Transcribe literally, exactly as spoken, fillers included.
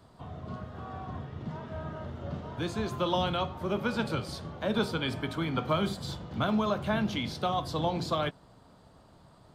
This is the lineup for the visitors. Ederson is between the posts. Manuel Akanji starts alongside